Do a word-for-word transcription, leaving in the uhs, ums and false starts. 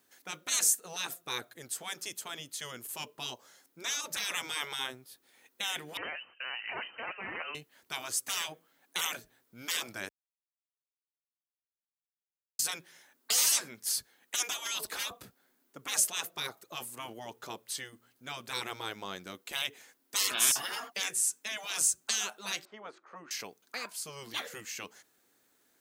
The best left back in twenty twenty-two in football, no doubt in my mind, it was that was Theo Hernandez. And in the World Cup, the best left back of the World Cup too, no doubt in my mind, okay? That's, it's, it was, uh, like, he was crucial, absolutely crucial.